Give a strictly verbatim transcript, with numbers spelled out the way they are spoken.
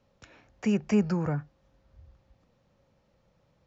ты ты дура